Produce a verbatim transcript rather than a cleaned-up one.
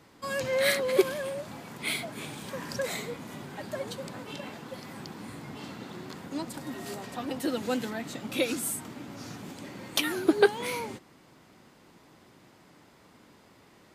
I'm not talking to you, I'm talking to the One Direction case.